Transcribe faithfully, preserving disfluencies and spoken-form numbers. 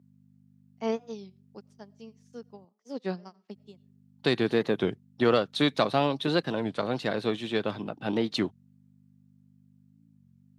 哎，我曾经试过，可是我觉得很浪费电。对对对对对，有的，就早上就是可能你早上起来的时候就觉得很很内疚。